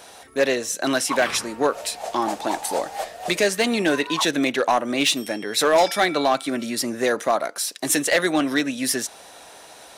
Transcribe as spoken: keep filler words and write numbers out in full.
That is, unless you've actually worked on a plant floor. Because then you know that each of the major automation vendors are all trying to lock you into using their products, and since everyone really uses